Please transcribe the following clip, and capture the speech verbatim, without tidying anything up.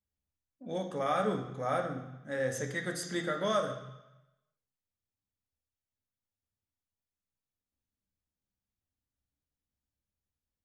Oh, claro, claro. É, você quer que eu te explique agora?